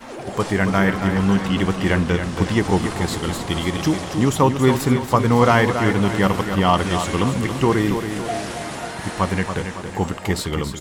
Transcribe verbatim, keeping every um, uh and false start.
മുപ്പത്തിരണ്ടായിരത്തി മുന്നൂറ്റി ഇരുപത്തിരണ്ട് പുതിയ കോവിഡ് കേസുകൾ സ്ഥിരീകരിച്ചു. ന്യൂ സൗത്ത് വെയിൽസിൽ പതിനോരായിരത്തി എഴുന്നൂറ്റി അറുപത്തിയാറ് കേസുകളും വിക്ടോറിയയിൽ പതിനെട്ട് കോവിഡ് കേസുകളും